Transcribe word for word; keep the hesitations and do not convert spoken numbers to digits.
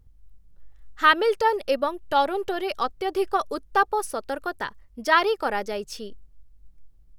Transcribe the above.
Hamilton ଏବଂ ଟରୋଣ୍ଟୋରେ ଅତ୍ୟଧିକ ଉତ୍ତାପ ସତର୍କତା ଜାରି କରାଯାଇଛି ।